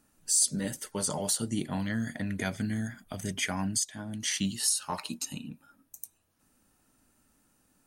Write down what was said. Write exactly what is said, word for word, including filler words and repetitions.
Smith was also the owner and governor of the Johnstown Chiefs hockey team.